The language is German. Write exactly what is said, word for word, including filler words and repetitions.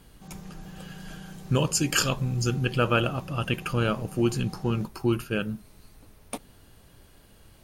Nordseekrabben sind mittlerweile abartig teuer, obwohl sie in Polen gepult werden.